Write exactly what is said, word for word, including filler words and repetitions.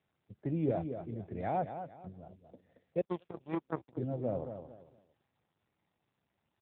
Трия или триас. Это еще динозавр.